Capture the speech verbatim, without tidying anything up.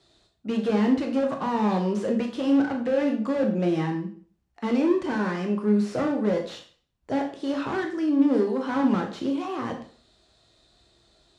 began to give alms, and became a very good man, and in time grew so rich that he hardly knew how much he had.